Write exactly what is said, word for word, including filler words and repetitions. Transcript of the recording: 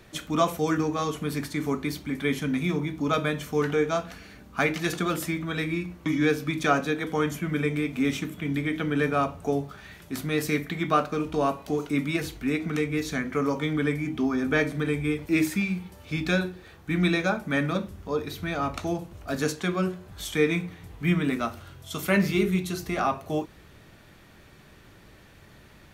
पूरा फोल्ड होगा, उसमें सिक्सटी फोर्टी स्प्लिट रेशियो नहीं होगी, पूरा बेंच फोल्ड होएगा। हाइट एडजस्टेबल सीट मिलेगी, यूएसबी चार्जर के पॉइंट्स भी मिलेंगे, गियर शिफ्ट इंडिकेटर मिलेगा आपको। इसमें सेफ्टी की बात करूँ तो आपको एबीएस ब्रेक मिलेंगे, सेंट्रल लॉकिंग मिलेगी, दो एयरबैग्स मिलेंगे, एसी हीटर भी मिलेगा मैनुअल, और इसमें आपको एडजस्टेबल स्टीयरिंग भी मिलेगा। सो फ्रेंड्स, ये फीचर्स थे आपको